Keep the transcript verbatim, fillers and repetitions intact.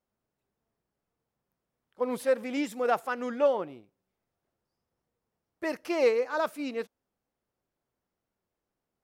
con un servilismo da fannulloni, perché alla fine